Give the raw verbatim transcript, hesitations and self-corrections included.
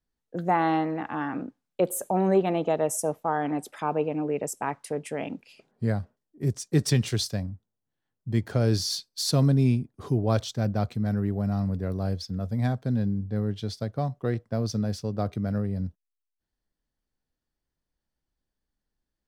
then um, it's only going to get us so far, and it's probably going to lead us back to a drink. Yeah, it's it's interesting because so many who watched that documentary went on with their lives and nothing happened, and they were just like, "Oh, great, that was a nice little documentary." And